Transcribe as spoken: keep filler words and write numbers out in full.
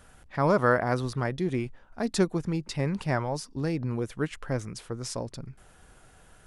However, as was my duty, I took with me ten camels laden with rich presents for the Sultan.